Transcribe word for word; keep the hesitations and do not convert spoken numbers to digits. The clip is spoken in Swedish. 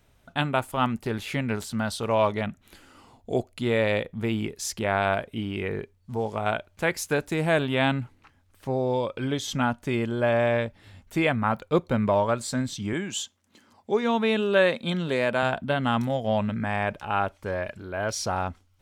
ända fram till kyndelsmässodagen. Och eh, vi ska i våra texter till helgen få lyssna till eh, temat uppenbarelsens ljus. Och jag vill inleda denna morgon med att läsa